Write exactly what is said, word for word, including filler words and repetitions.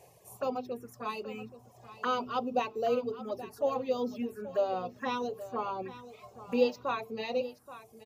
so much for subscribing. Um, I'll be back later with more tutorials using the palettes from B H Cosmetics.